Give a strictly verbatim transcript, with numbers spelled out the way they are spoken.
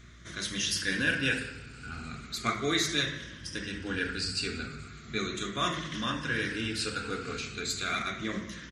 Космическая энергия. Спокойствие. С таких более позитивных. Белый тюрбан. Мантры и все такое прочее. То есть объем